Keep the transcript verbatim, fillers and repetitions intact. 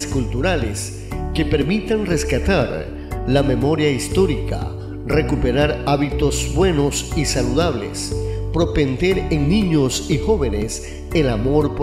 culturales que permitan rescatar la memoria histórica, recuperar hábitos buenos y saludables, propender en niños y jóvenes el amor por